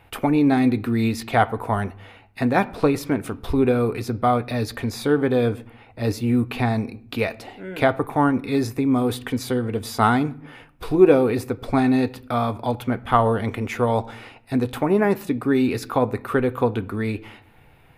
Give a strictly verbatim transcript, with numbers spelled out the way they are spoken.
twenty-nine degrees Capricorn, and that placement for Pluto is about as conservative as you can get. Mm. Capricorn is the most conservative sign. Pluto is the planet of ultimate power and control, and the twenty-ninth degree is called the critical degree.